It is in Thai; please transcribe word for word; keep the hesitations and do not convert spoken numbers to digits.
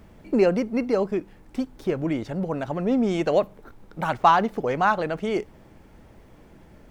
นิดเดียวนิดนิดเดียวคือที่เขี่ยบุหรี่ชั้นบนนะครับมันไม่มีแต่ว่าดาดฟ้านี่สวยมากเลยนะพี่